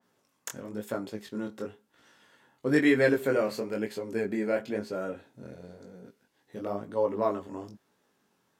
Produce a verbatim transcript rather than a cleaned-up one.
eller om det är fem sex minuter. Och det blir väldigt förlösande liksom. Det blir verkligen så här, eh, hela Galevallen får någon.